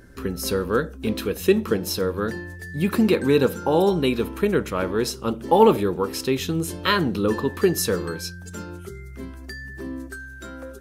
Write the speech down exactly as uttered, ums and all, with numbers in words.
print server into a thin print server, you can get rid of all native printer drivers on all of your workstations and local print servers.